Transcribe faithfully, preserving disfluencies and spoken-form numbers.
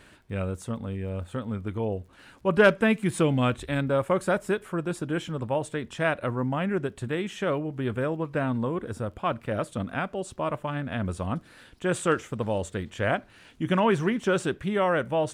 Yeah, that's certainly uh, certainly the goal. Well, Deb, thank you so much. And, uh, folks, that's it for this edition of the Vol State Chat. A reminder that today's show will be available to download as a podcast on Apple, Spotify, and Amazon. Just search for the Vol State Chat. You can always reach us at P R at vol